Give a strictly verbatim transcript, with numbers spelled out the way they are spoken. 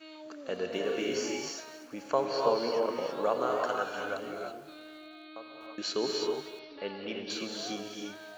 At the database, we found stories about Rama Kannabiran, Yusuf, and Lim Sun Gee.